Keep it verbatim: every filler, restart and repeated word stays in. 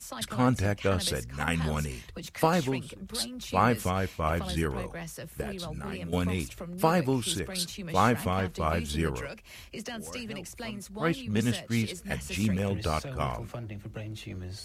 Contact us at nine one eight, five oh six, five five five zero. That's nine one eight, five oh six, five five five zero. His dad Stephen explains why Christ Ministries at gmail dot com.